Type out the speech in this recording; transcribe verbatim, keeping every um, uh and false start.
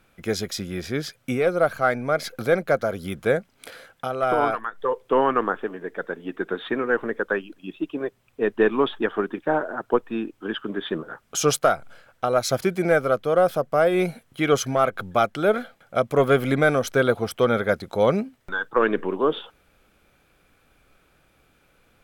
εξηγήσεις. Η έδρα Hindmarsh δεν καταργείται, αλλά... Το όνομα, το, το όνομα θέμη δεν καταργείται. Τα σύνορα έχουν καταργηθεί και είναι εντελώς διαφορετικά από ό,τι βρίσκονται σήμερα. Σωστά. Αλλά σε αυτή την έδρα τώρα θα πάει κύριος Μαρκ Μπάτλερ, προβεβλημένος τέλεχος των εργατικών. Ναι, πρώην υπουργός.